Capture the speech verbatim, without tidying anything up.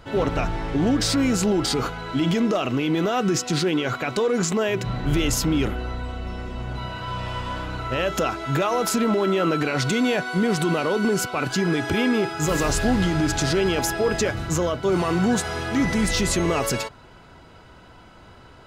спорта. Лучшие из лучших. Легендарные имена, о достижениях которых знает весь мир. Это гала-церемония награждения международной спортивной премии за заслуги и достижения в спорте «Золотой мангуст» две тысячи семнадцать.